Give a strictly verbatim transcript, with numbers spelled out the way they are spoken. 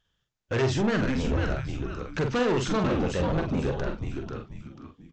Резюме на книгата. Каква е основната тема на книгата?